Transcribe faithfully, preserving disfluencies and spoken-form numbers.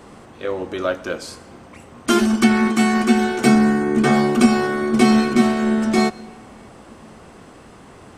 it will be like this.